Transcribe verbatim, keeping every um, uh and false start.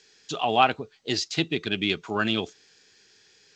a lot of is Tippett going to be a perennial